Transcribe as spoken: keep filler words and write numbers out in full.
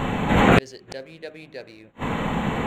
Visit w w w